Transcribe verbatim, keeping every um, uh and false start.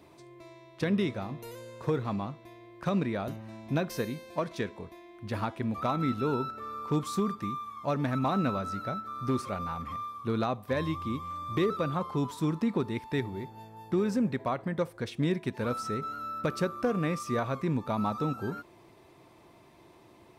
चंडीगाम, खुरहमा, खमरियाल, नगसरी और चिरकुट, जहाँ के मुकामी लोग खूबसूरती और मेहमान नवाजी का दूसरा नाम है। लोलाब वैली की बेपनाह खूबसूरती को देखते हुए टूरिज्म डिपार्टमेंट ऑफ कश्मीर की तरफ से पचहत्तर नए सियाहती मुकामातों को